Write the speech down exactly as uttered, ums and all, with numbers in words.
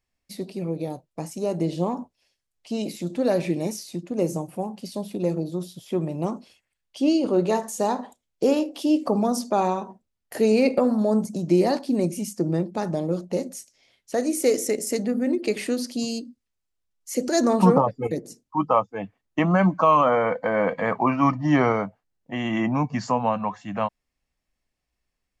ceux qui regardent. Parce qu'il y a des gens qui, surtout la jeunesse, surtout les enfants qui sont sur les réseaux sociaux maintenant, qui regardent ça et qui commencent par créer un monde idéal qui n'existe même pas dans leur tête. C'est-à-dire, c'est, c'est, c'est devenu quelque chose qui... C'est très Tout dangereux, à en fait. fait. Tout à fait. Et même quand euh, euh, euh, aujourd'hui, euh, et nous qui sommes en Occident,